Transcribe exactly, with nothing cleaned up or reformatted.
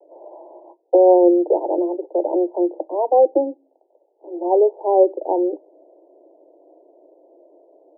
Und ja, dann habe ich dort angefangen zu arbeiten, weil es halt ähm,